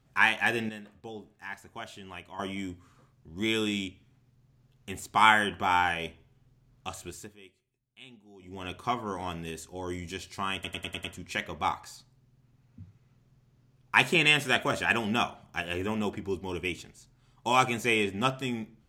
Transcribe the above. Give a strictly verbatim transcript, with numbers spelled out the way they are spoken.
I, I then both asked the question, like, are you really inspired by a specific angle you want to cover on this, or are you just trying to check a box? I can't answer that question. I don't know. I, I don't know people's motivations. All I can say is nothing